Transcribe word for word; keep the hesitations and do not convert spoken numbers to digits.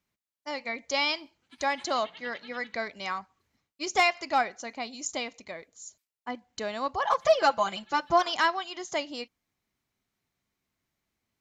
There we go. Dan, don't talk. You're you're a goat now. You stay with the goats, okay? You stay with the goats. I don't know what Bonnie. Oh, there you are, Bonnie. But Bonnie, I want you to stay here.